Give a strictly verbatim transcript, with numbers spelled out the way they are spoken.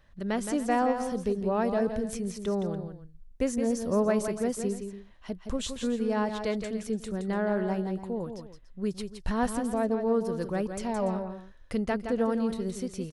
The massive valves had been wide open since dawn. Business, always aggressive, had pushed through the arched entrance into a narrow lane and court, which, passing by the walls of the great tower, conducted on into the city.